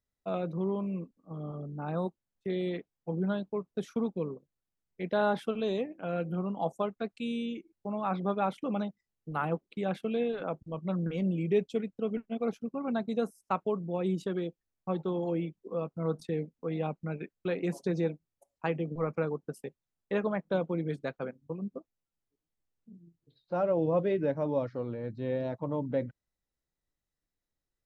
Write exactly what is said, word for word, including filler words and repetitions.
আহ, ধরুন আহ, নায়ক যে অভিনয় করতে শুরু করলো, এটা আসলে আহ, ধরুন অফারটা কি কোনো আসভাবে আসলো, মানে নায়ক কি আসলে আপ- আপনার মেন লিডের চরিত্রে অভিনয় করা শুরু করবে, নাকি জাস্ট সাপোর্ট বয় হিসেবে হয়তো ওই আহ, আপনার হচ্ছে ওই আপনার স্টেজের সাইডে ঘোরাফেরা করতেছে, এরকম একটা পরিবেশ দেখাবেন বলুন তো? স্যার ওভাবেই দেখাবো আসলে, যে এখনো